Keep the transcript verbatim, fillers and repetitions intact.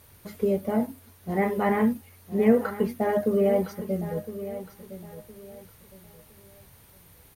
guztietan, banan-banan, neuk instalatu behar izaten dut.